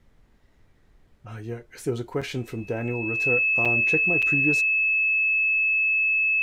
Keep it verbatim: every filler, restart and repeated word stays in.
Uh, yeah, because there was a question from Daniel Ritter. Um, check my previous